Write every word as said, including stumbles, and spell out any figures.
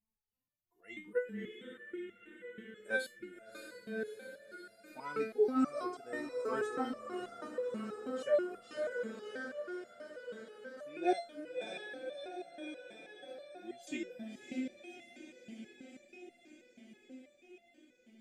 Great Britain, S P S. Finally pulled this out today, first time. Check this. See that? You see that?